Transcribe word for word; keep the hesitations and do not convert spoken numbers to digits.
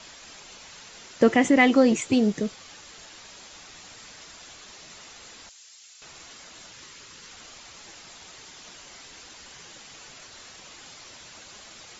Toca hacer algo distinto.